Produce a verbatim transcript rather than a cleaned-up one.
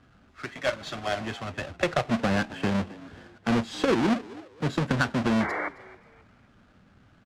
For if you're going somewhere and just want a bit of pick up and play action, and as soon as something happens in